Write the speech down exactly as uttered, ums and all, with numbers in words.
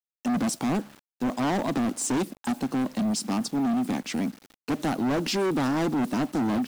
And the best part? They're all about safe, ethical, and responsible manufacturing. Get that luxury vibe without the luxury.